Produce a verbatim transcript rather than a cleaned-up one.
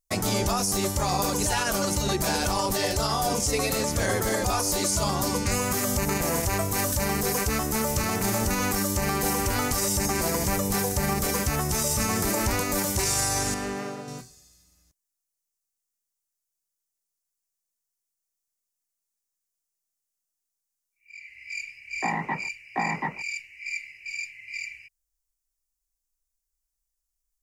Frankie Bossy Frog, he sat on his lily pad all day long, singing his very, very bossy song.